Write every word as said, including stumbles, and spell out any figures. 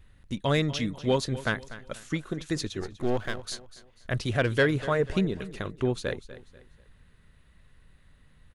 The Iron Duke was in fact a frequent visitor at Gore House, and he had a very high opinion of Count D'Orsay.